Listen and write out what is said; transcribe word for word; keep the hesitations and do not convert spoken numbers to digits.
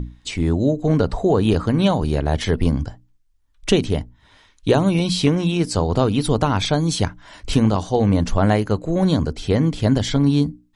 取蜈蚣的唾液和尿液来治病的。这天，杨云行医走到一座大山下，听到后面传来一个姑娘的甜甜的声音，